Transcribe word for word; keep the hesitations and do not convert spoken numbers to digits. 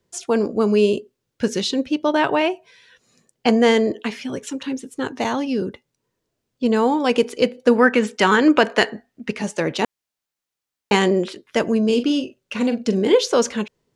when when we position people that way. And then I feel like sometimes it's not valued. You know, like it's it the work is done, but that because they're a gender, and that we maybe kind of diminish those contributions.